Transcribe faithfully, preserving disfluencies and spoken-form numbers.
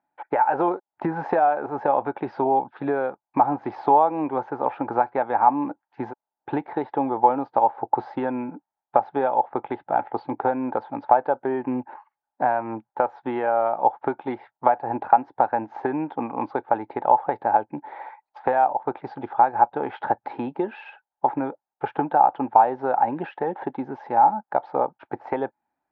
Ja, also dieses Jahr ist es ja auch wirklich so, viele machen sich Sorgen. Du hast jetzt auch schon gesagt, ja, wir haben diese Blickrichtung, wir wollen uns darauf fokussieren, was wir auch wirklich beeinflussen können, dass wir uns weiterbilden, ähm, dass wir auch wirklich weiterhin transparent sind und unsere Qualität aufrechterhalten. Es wäre auch wirklich so die Frage, habt ihr euch strategisch auf eine bestimmte Art und Weise eingestellt für dieses Jahr? Gab es da spezielle